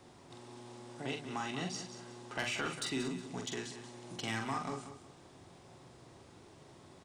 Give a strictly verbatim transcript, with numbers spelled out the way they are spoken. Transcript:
right, minus pressure of two, which is gamma of